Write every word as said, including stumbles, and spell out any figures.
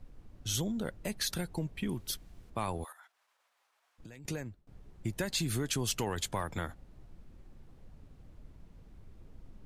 zonder extra compute power. Lenklen, Hitachi Virtual Storage Partner.